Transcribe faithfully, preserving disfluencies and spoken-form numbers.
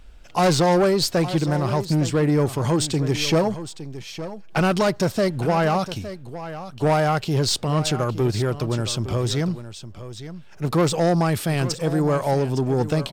As always, thank As you to Mental always, Health News Radio for hosting this show. show. And I'd like to thank Guayaki. Like Guayaki. Guayaki has sponsored Guayaki our booth here at the Winter Symposium. Winter Symposium. And of course, all my fans everywhere, all over the world, thank you